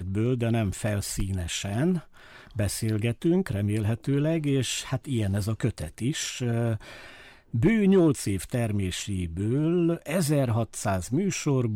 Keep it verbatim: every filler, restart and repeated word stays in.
ből, de nem felszínesen beszélgetünk, remélhetőleg, és hát ilyen ez a kötet is. Bő nyolc év terméséből ezerhatszáz műsorból